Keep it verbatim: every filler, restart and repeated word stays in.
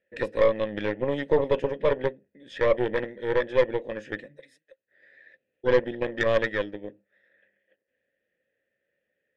Herkes tarafından bilir. Bunu ilkokulda çocuklar bile şey yapıyor. Benim öğrenciler bile konuşuyor kendi arasında. Böyle bilinen bir hale geldi bu.